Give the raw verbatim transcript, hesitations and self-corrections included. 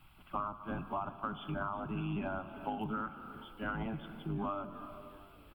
confident, a lot of personality, uh, older, experienced to uh,